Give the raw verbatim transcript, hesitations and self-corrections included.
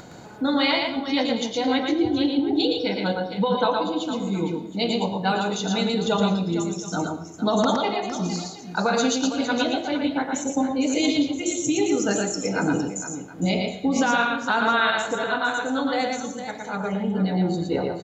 Não é o que a gente quer, não é que ninguém, ninguém quer voltar ao que a gente viu, né, de lockdown, de fechamento, de aumento de restrição. Nós não queremos isso. Agora, a gente tem ferramenta para evitar que isso aconteça e a gente precisa usar essas ferramentas. Né? Usar a máscara, a máscara não deve ser descartada ainda, né, o uso dela.